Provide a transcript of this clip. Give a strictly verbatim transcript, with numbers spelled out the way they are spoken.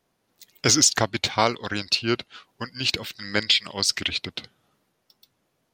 Es ist kapitalorientiert und nicht auf den Menschen ausgerichtet.